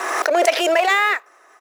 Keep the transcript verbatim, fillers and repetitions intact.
ก็มึงจะกินไหมล่ะ